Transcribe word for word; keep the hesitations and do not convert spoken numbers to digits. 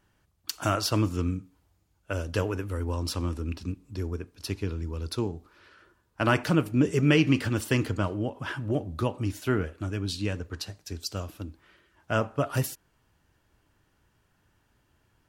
Uh, some of them uh, dealt with it very well, and some of them didn't deal with it particularly well at all. And I kind of, it made me kind of think about what what got me through it. Now there was, yeah, the protective stuff, and uh, but I. Th-